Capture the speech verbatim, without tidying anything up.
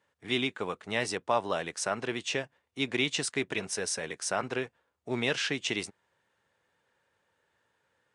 великого князя Павла Александровича и греческой принцессы Александры, умершей через